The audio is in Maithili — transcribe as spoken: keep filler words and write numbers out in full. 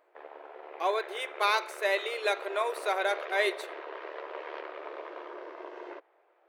अवधी पाक शैली लखनउ शहरक अछि।